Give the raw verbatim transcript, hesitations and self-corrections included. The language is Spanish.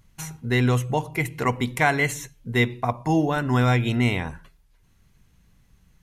de los bosques tropicales de Papúa Nueva Guinea.